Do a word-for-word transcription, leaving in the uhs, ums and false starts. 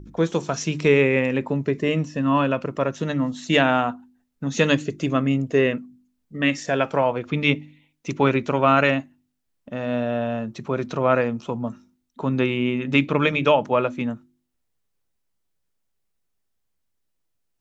questo fa sì che le competenze, no, e la preparazione non sia non siano effettivamente messe alla prova, e quindi ti puoi ritrovare eh, ti puoi ritrovare insomma con dei, dei problemi dopo alla fine.